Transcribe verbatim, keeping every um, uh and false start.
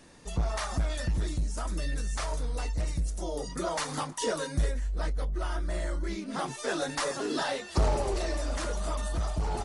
Man, please, I'm in the zone like AIDS full blown. I'm killing it like a blind man reading. I'm feeling it like, oh yeah, here comes the